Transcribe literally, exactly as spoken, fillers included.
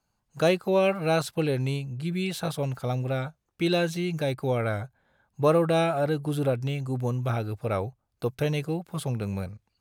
गायकवाड़ राजफोलेरनि गिबि सासन खालामग्रा पिलाजी गायकवाड़आ बड़ौदा आरो गुजरातनि गुबुन बाहागोफोराव दबथायनायखौ फसंदोंमोन।